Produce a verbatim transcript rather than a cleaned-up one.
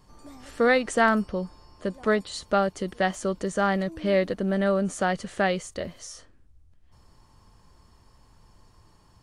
For example, the bridge-spouted vessel design appeared at the Minoan site of Phaistos.